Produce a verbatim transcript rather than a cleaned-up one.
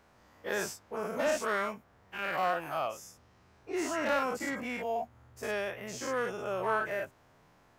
is with a bedroom and a garden hose. Usually done with two people to ensure that the work gets